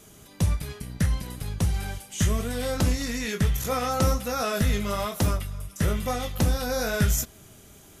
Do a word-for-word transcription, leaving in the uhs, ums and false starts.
شوري بتخال دايما تنبق